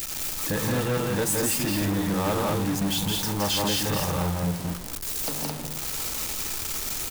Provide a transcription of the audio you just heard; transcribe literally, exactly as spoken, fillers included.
Der innere, westlich gelegene Graben an diesem Schnitt war schlechter erhalten.